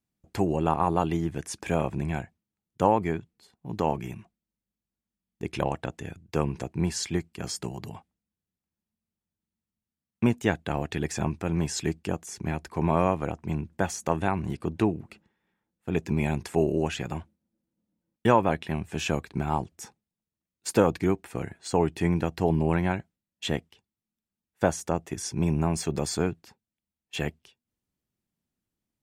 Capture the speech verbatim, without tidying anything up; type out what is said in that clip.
Tåla alla livets prövningar, dag ut och dag in. Det är klart att det är dömt att misslyckas då och då. Mitt hjärta har till exempel misslyckats med att komma över att min bästa vän gick och dog för lite mer än två år sedan. Jag har verkligen försökt med allt. Stödgrupp för sorgtyngda tonåringar, check. Festa tills minnen suddas ut, check.